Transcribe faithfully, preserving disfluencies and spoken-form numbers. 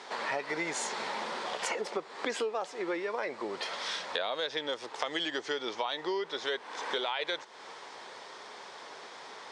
Herr Gries, erzählen Sie mir ein bisschen was über Ihr Weingut. Ja, wir sind ein familiengeführtes Weingut. Das wird geleitet